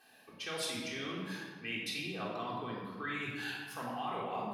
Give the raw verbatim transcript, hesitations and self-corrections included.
Chelsea June, Métis, Algonquin Cree from Ottawa.